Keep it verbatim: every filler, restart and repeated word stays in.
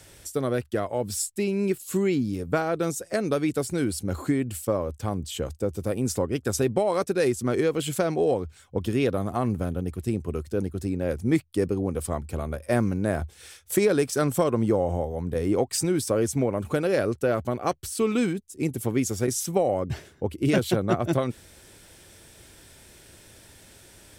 denna vecka av Sting Free, världens enda vita snus med skydd för tandköttet. Detta inslag riktar sig bara till dig som är över tjugofem år och redan använder nikotinprodukter. Nikotin är ett mycket beroendeframkallande ämne. Felix, en fördom jag har om dig och snusar i Småland generellt är att man absolut inte får visa sig svag och erkänna att han...